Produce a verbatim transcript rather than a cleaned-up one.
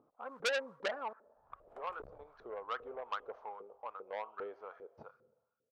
I'm going down. You're listening to a regular microphone on a non-Razer headset.